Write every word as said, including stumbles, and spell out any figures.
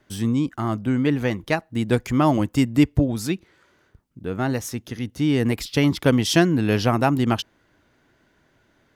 États-Unis en deux mille vingt-quatre. Des documents ont été déposés devant la Securities and Exchange Commission, le gendarme des marchés.